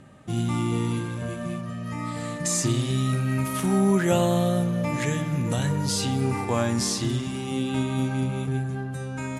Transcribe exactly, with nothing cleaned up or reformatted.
幸福让人满心欢喜。